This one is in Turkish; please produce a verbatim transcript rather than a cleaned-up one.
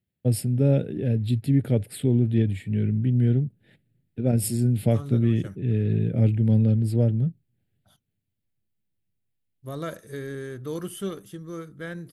aslında yani ciddi bir katkısı olur diye düşünüyorum. Bilmiyorum. Ben sizin farklı Anladım bir hocam. e, argümanlarınız var mı? Valla e, doğrusu şimdi bu- ben